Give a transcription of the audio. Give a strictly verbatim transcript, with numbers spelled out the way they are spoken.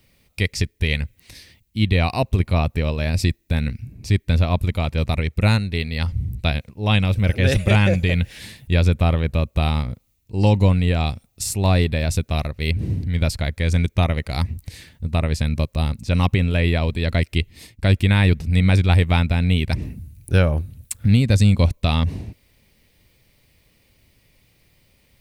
keksittiin idea applikaatiolle ja sitten, sitten se applikaatio tarvii brändin ja, tai lainausmerkeissä brändin ja se tarvii tota, logon ja slideja se tarvii. Mitäs kaikkea se nyt tarvikaan? Se tarvii sen, tota, sen napin layoutin ja kaikki, kaikki nämä jutut, niin mä sit lähdin vääntämään niitä. Joo. Niitä siinä kohtaa.